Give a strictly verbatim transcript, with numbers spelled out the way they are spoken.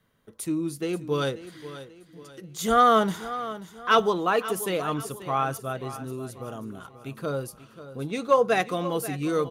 Tuesday, but John, I would like to say I'm surprised by this news, but I'm not, because when you go back almost a year ago